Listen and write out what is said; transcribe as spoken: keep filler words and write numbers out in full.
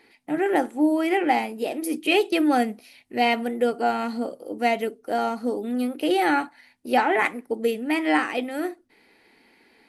nó rất là vui, rất là giảm stress cho mình, và mình được uh, hưởng và được uh, hưởng những cái uh, gió lạnh của biển mang lại nữa.